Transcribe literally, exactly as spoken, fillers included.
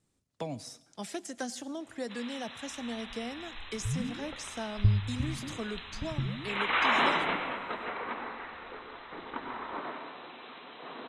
pense. En fait, c'est un surnom que lui a donné la presse américaine, et c'est vrai que ça illustre le poids et le pouvoir